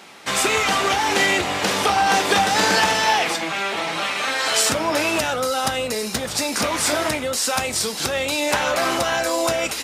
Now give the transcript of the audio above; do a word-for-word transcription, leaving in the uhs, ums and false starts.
So play it out, I'm wide awake.